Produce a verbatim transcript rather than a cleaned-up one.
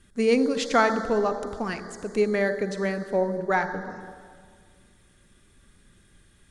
The English tried to pull up the planks, but the Americans ran forward rapidly.